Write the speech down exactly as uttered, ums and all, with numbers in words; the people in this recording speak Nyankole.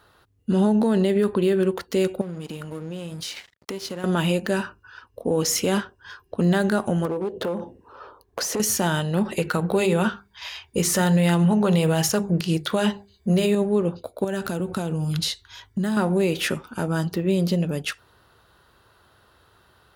Muhogo n'ebyokurya ebirikuteekwa omu miringo mingi. Kuteekyera amahega, kwosya, kunaga omu rubuto, kusa esaano ekagoywa. Esaano ya muhogo neebaasa kugiitwa n'ey'oburo kukora karo karungi n'ahabw'ekyo abantu baingi nibagikunda.